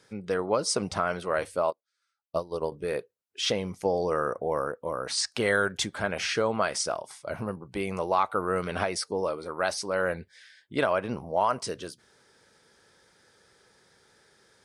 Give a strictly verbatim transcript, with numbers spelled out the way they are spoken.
There was some times where I felt a little bit shameful or or or scared to kind of show myself. I remember being in the locker room in high school. I was a wrestler, and you know, I didn't want to just